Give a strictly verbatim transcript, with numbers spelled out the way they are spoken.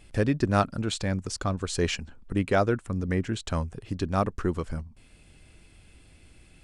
Teddy did not understand this conversation, but he gathered from the Major's tone that he did not approve of him.